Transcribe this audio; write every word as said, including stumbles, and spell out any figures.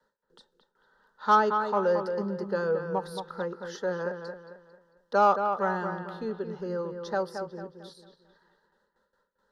high-collared indigo moss crepe shirt, dark brown Cuban heel Chelsea boots,